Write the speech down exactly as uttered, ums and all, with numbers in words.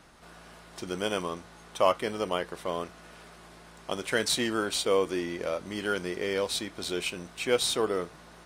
to the minimum, talk into the microphone on the transceiver, so the uh, meter in the A L C position just sort of